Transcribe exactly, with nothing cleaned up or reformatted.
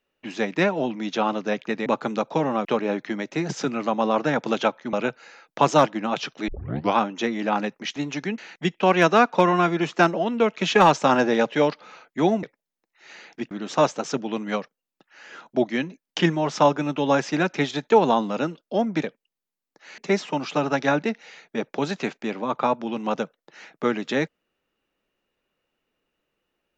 düzeyde olmayacağını da ekledi. Bakımda korona Victoria hükümeti sınırlamalarda yapılacak yumaları pazar günü açıklayacak. Daha önce ilan etmişti. İkinci gün Victoria'da koronavirüsten on dört kişi hastanede yatıyor. Yoğun virüs hastası bulunmuyor. Bugün Kilmore salgını dolayısıyla tecritte olanların on biri. Test sonuçları da geldi ve pozitif bir vaka bulunmadı. Böylece